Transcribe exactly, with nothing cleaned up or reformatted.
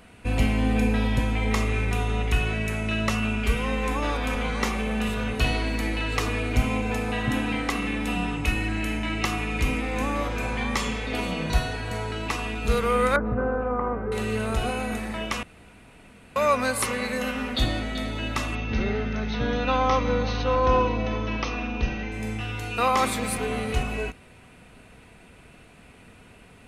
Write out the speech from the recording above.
Cautiously